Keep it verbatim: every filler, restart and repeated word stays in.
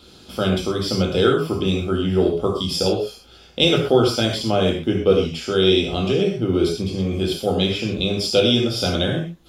friend Teresa Madere for being her usual perky self. And of course, thanks to my good buddy Trey Anje, who is continuing his formation and study in the seminary.